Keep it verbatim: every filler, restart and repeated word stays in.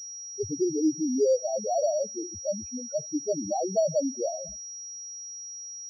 इसकी वजह से यह कहा जा रहा है कि इस्टेब्लिशमेंट का सिस्टम लालदा बन गया है।